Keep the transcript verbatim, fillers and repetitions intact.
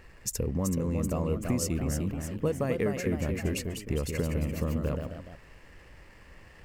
It's a one million dollars pre-seed round led by Airtree Ventures, the Australian firm Bell.